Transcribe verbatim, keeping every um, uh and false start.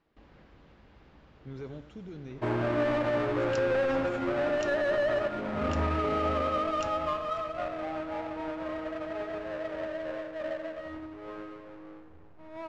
Nous avons tout donné.